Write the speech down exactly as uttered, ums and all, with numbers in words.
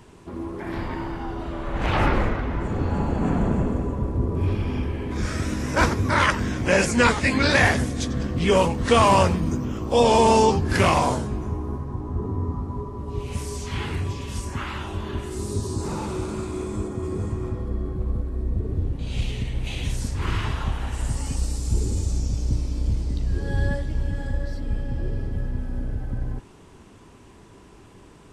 There's nothing left! You're gone! All gone!